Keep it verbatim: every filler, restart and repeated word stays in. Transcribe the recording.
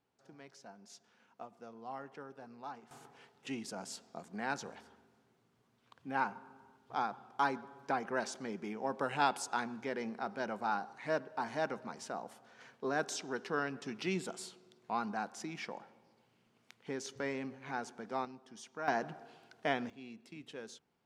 to make sense of the larger-than-life Jesus of Nazareth. Now, uh, I digress maybe, or perhaps I'm getting a bit of a head ahead of myself. Let's return to Jesus on that seashore. His fame has begun to spread, and he teaches